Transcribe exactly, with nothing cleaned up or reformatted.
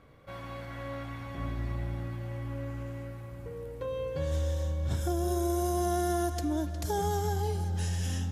עד מתי